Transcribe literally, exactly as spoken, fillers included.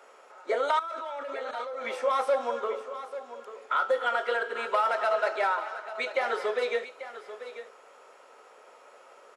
എല്ലാവർക്കും അവരുടെ മേലെ നല്ലൊരു വിശ്വാസവുമുണ്ട്. അത് കണക്കിലെടുത്തിട്ട് ഈ ബാലക്കാർ എന്താക്കിയാ പിറ്റാണ് സുബൈക്ക്